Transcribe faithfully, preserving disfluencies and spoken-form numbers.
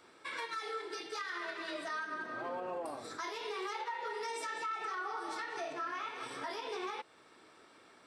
मालूम कि क्या है निजाम। अरे नहर पर तुमने सब क्या जाओ विषम देखा है? अरे नहर